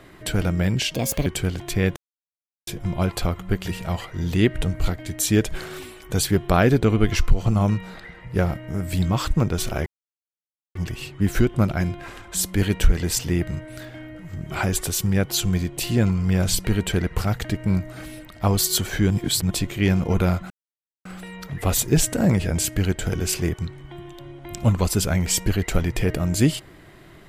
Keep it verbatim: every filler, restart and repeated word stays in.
spiritueller Mensch, der Spiritualität im Alltag wirklich auch lebt und praktiziert, dass wir beide darüber gesprochen haben, ja, wie macht man das eigentlich? Wie führt man ein spirituelles Leben? Heißt das mehr zu meditieren, mehr spirituelle Praktiken auszuführen, zu integrieren, oder was ist eigentlich ein spirituelles Leben? Und was ist eigentlich Spiritualität an sich?